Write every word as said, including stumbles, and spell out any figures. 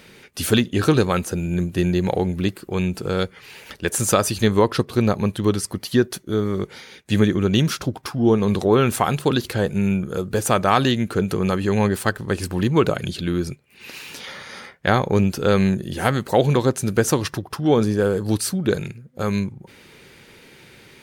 die völlig irrelevant sind in, in dem Augenblick. Und äh, letztens saß ich in einem Workshop drin, da hat man darüber diskutiert, äh, wie man die Unternehmensstrukturen und Rollen, Verantwortlichkeiten äh, besser darlegen könnte. Und da habe ich irgendwann gefragt, welches Problem wollt ihr eigentlich lösen? Ja, und ähm, ja, wir brauchen doch jetzt eine bessere Struktur. Und sie sagt, wozu denn? Ähm,